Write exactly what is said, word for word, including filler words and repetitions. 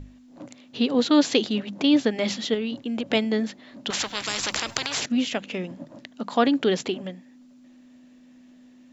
He also said he retains the necessary independence to supervise the company's restructuring, according to the statement.